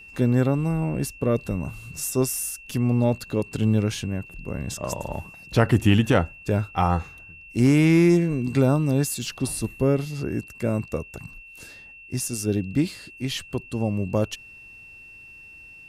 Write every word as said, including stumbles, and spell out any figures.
Сканирана, изпратена. С кимоно, така тренираше някакво бойни изкуство. Чакай, ти или тя? Тя. А. И гледам, нали, всичко супер и така нататък. И се зарибих и ще пътувам обаче.